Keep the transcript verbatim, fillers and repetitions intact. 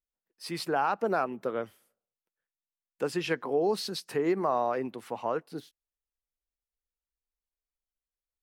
sein Leben ändern. Das ist ein grosses Thema in der Verhaltens-